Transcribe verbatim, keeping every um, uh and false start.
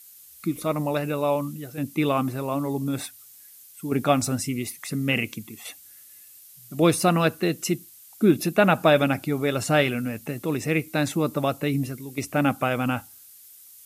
kyllä sanomalehdellä on ja sen tilaamisella on ollut myös suuri kansansivistyksen merkitys. Voisi sanoa, että, että sit, kyllä se tänä päivänäkin on vielä säilynyt, että, että olisi erittäin suotavaa, että ihmiset lukisivat tänä päivänä